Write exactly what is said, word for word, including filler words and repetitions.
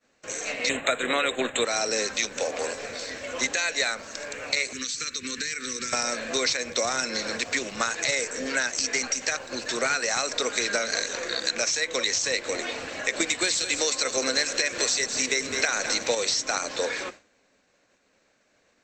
Il patrimonio culturale di un popolo. L'Italia è uno Stato moderno da duecento anni, non di più, ma è una identità culturale altro che da, da secoli e secoli. E quindi questo dimostra come nel tempo si è diventati poi Stato.